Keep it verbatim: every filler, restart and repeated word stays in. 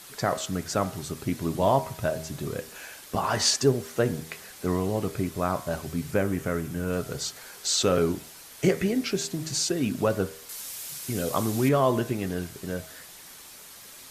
picked out some examples of people who are prepared to do it, but I still think there are a lot of people out there who'll be very, very nervous. So it'd be interesting to see whether, you know, I mean, we are living in a in a